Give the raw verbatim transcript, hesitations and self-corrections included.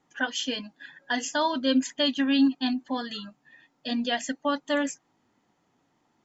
destruction. I saw them staggering and falling, and their supporters